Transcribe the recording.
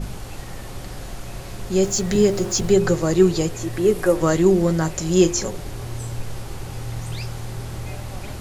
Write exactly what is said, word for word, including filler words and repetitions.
Я тебе это тебе говорю, я тебе говорю, он ответил.